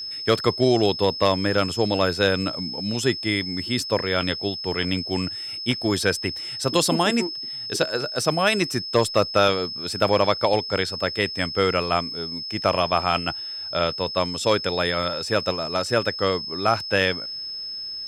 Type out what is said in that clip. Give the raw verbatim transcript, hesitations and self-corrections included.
jotka kuuluu tuota, meidän suomalaiseen musiikkihistoriaan ja kulttuuriin niin kuin ikuisesti. Sä tuossa mainit, sä, sä mainitsit tuosta, että sitä voidaan vaikka olkkarissa tai keittiön pöydällä kitaraa vähän äh, tota, soitella ja sieltä, sieltäkö lähtee